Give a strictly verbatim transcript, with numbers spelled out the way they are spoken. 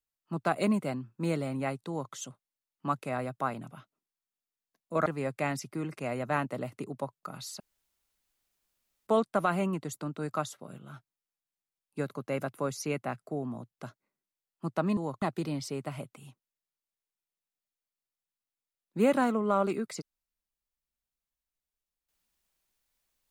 Mutta eniten mieleen jäi tuoksu, makea ja painava. Orviö käänsi kylkeä ja vääntelehti upokkaassa. Polttava hengitys tuntui kasvoillaan. Jotkut eivät voi sietää kuumuutta, mutta minä pidin siitä heti. Vierailulla oli yksi